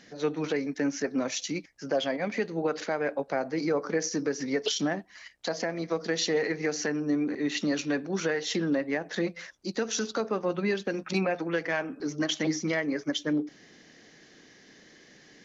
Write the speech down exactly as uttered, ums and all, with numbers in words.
bardzo dużej intensywności. Zdarzają się długotrwałe opady i okresy bezwietrzne, czasami w okresie wiosennym śnieżne burze, silne wiatry i to wszystko powoduje, że ten klimat ulega znacznej zmianie, znacznemu